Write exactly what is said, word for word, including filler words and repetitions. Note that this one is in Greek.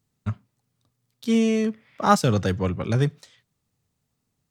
Και άσε όλα τα υπόλοιπα. Δηλαδή,